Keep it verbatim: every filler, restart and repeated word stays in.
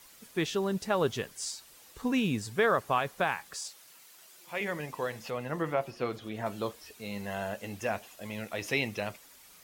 Artificial intelligence. Please verify facts. Hi, Herman and Corin. So in a number of episodes we have looked in uh, in depth. I mean, I say in depth